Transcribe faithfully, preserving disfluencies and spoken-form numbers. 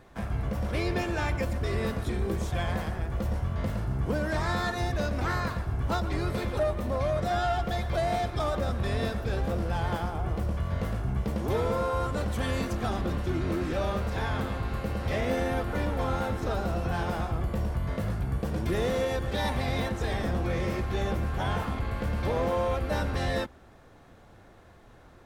Gleaming like it's meant to shine. We're riding them high, a music locomotive, make way for the Memphis Loud. Oh, the train's coming through your town, everyone's allowed. Lift your hands and wave them proud for the Memphis.